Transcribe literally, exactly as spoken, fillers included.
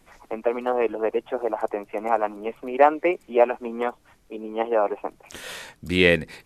en términos de los derechos de las atenciones a la niñez migrante y a los niños y niñas y adolescentes. Bien,